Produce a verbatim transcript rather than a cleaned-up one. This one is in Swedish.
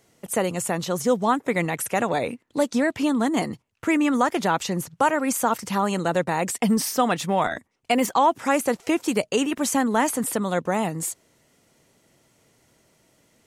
setting essentials you'll want for your next getaway, like European linen, premium luggage options, buttery soft Italian leather bags, and so much more. And is all priced at fifty to eighty percent less than similar brands.